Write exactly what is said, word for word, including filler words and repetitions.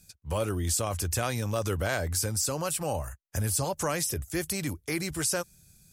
buttery soft Italian leather bags, and so much more. And it's all priced at fifty to eighty percent